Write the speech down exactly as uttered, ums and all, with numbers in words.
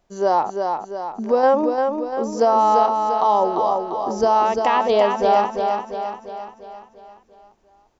the when the hour the garden